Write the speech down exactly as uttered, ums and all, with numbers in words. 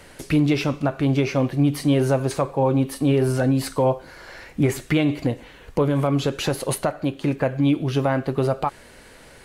pięćdziesiąt na pięćdziesiąt, nic nie jest za wysoko, nic nie jest za nisko, jest piękny. Powiem Wam, że przez ostatnie kilka dni używałem tego zapachu.